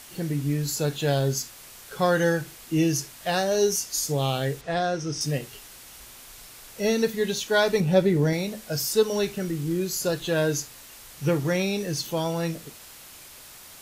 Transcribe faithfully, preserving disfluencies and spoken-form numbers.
can be used, such as Carter is as sly as a snake. And if you're describing heavy rain, a simile can be used, such as the rain is falling